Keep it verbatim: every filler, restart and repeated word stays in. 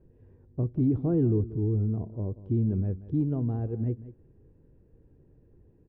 aki hajlott volna a Kína, mert Kína már meg